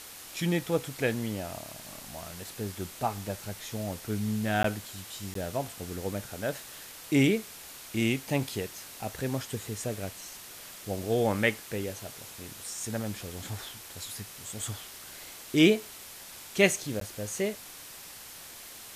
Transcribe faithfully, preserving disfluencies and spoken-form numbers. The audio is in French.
Tu nettoies toute la nuit un, un espèce de parc d'attractions un peu minable qu'ils utilisaient avant, parce qu'on veut le remettre à neuf. Et, et t'inquiète, après moi je te fais ça gratis. Ou en gros, un mec paye à sa place. Mais c'est la même chose, on s'en fout. De toute façon, c'est, on s'en fout. Et qu'est-ce qui va se passer ?